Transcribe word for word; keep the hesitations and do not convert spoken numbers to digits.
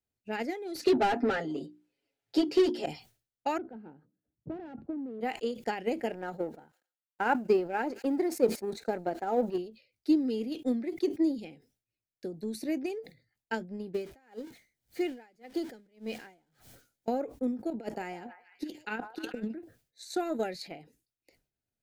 राजा ने उसकी बात मान ली कि ठीक है और कहा, पर आपको मेरा एक कार्य करना होगा। आप देवराज इंद्र से पूछकर बताओगे कि मेरी उम्र कितनी है। तो दूसरे दिन अग्नि बेताल फिर राजा के कमरे में आया और उनको बताया कि आपकी उम्र सौ वर्ष है।